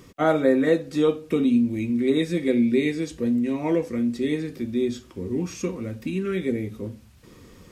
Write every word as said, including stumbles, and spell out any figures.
Parla e legge otto lingue: inglese, gallese, spagnolo, francese, tedesco, russo, latino e greco.